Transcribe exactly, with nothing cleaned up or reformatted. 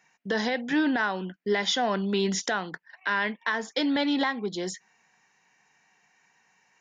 The Hebrew noun "lashon" means "tongue", and, as in many languages.